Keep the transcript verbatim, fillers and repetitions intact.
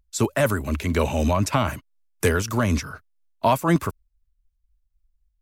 so everyone can go home on time. There's Grainger, offering